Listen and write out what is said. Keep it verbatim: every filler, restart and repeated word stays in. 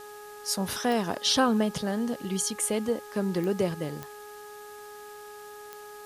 Son frère Charles Maitland lui succède comme de Lauderdale.